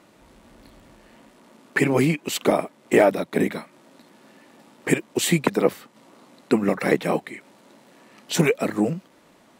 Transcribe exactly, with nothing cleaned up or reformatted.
फिर वही उसका इरादा करेगा, फिर उसी की तरफ तुम लौटाए जाओगे। सूरह अर-रूम